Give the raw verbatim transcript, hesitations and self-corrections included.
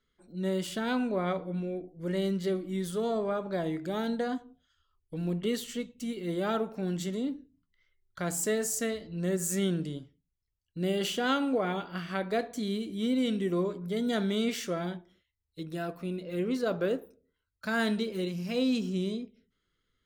Neshangwa omu burengye izooba bwa Uganda omu disitulikiti eya Rukungiri, Kasese n'ezindi. Neshangwa ahagati y'eirindiro ry'enyamaishwa erya Queen Elizabeth kandi eri haihi